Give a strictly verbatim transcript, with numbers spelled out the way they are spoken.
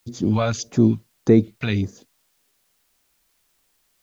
was to take place.